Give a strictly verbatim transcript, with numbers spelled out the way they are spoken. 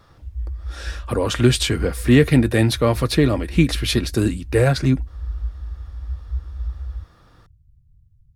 Har du også lyst til at høre flere kendte danskere fortælle om et helt specielt sted i deres liv,